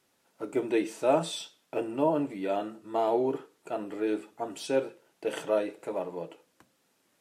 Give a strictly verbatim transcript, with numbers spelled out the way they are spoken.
Y gymdeithas yno yn fuan mawr ganrif amser dechrau cyfarfod.